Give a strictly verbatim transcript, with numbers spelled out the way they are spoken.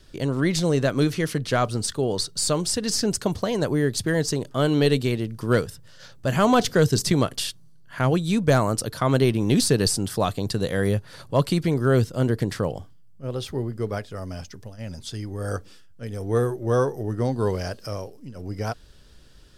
And regionally, that move here for jobs and schools, some citizens complain that we are experiencing unmitigated growth. But how much growth is too much? How will you balance accommodating new citizens flocking to the area while keeping growth under control? Well, that's where we go back to our master plan and see where, you know, where where we're going to grow at. Uh, you know, we got